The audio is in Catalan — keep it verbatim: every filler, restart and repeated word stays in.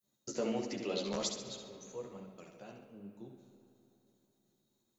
Els de múltiples mostres conformen per tant un cub.